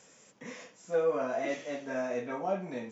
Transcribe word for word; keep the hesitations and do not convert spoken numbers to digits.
So uh and and uh and the one in